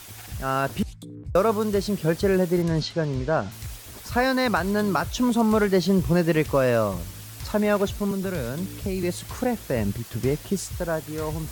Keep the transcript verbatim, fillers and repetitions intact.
아, 비... 여러분 대신 결제를 해드리는 시간입니다. 사연에 맞는 맞춤 선물을 대신 보내드릴 거예요. 참여하고 싶은 분들은 케이비에스 쿨 에프엠 비투비의 키스 더 라디오 홈